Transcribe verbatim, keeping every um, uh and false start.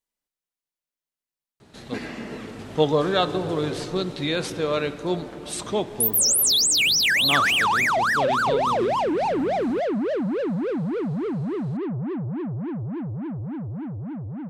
Pogorârea Duhului Sfânt este oarecum scopul nașterii, închipuirii Domnului.